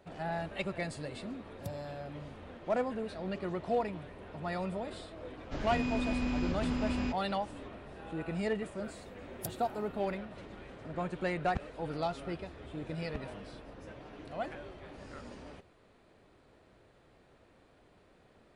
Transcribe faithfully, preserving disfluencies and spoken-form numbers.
and echo cancellation. Um, what I will do is I will make a recording of my own voice, apply the processor, I do noise suppression on and off, so you can hear the difference. I stop the recording, I'm going to play it back over the loudspeaker, so you can hear the difference. Alright?